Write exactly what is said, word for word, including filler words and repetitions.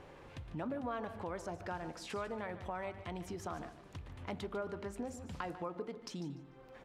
Number one, of course, I've got an extraordinary partner, and it's Susanna. And to grow the business, I work with a team.